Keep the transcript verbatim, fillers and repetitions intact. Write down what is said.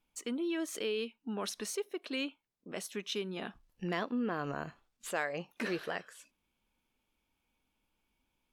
in the U S A, more specifically, West Virginia. Mountain Mama. Sorry, reflex.